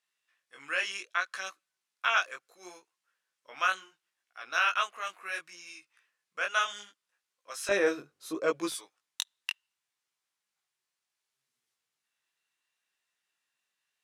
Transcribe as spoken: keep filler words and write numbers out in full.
Mmara yi aka a ekuo oman ana ankorankora bi benam oseye so abuso.